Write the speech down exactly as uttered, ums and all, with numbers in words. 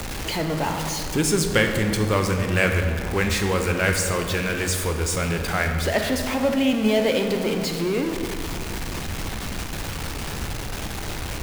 came about? This is back in two thousand eleven, when she was a lifestyle journalist for the Sunday Times. So it was probably near the end of the interview.